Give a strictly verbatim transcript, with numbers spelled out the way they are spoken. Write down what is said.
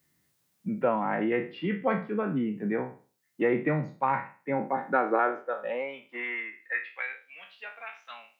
Então, aí é tipo aquilo ali, entendeu? E aí tem uns parques, tem um Parque das Aves também, que é tipo é um monte de atração.